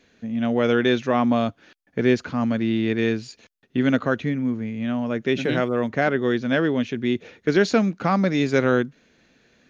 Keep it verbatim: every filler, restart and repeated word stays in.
You know, whether it is drama, it is comedy, it is even a cartoon movie. You know, like they should mm-hmm. have their own categories, and everyone should be, because there's some comedies that are